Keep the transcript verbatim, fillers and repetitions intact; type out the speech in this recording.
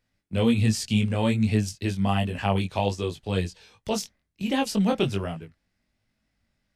knowing his scheme, knowing his his mind and how he calls those plays. Plus, he'd have some weapons around him.